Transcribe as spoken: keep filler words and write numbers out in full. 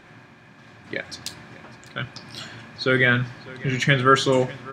Yet. Okay. So again, here's your transversal